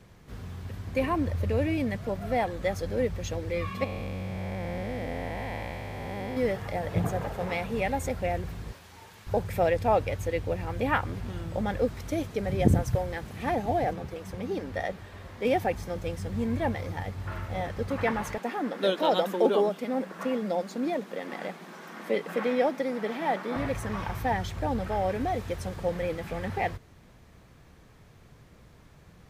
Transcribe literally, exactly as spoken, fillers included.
till handel, för då är du inne på väldigt, alltså då är det personlig utveckling. Det är ju ett, ett sätt att få med hela sig själv och företaget så det går hand i hand. Mm. Och man upptäcker med resans gång att här har jag någonting som är hinder. Det är faktiskt någonting som hindrar mig här. Eh, då tycker jag man ska ta hand om det, ta dem och gå till någon, till någon som hjälper en med det. För, för det jag driver här, det är ju liksom affärsplan och varumärket som kommer inifrån en själv.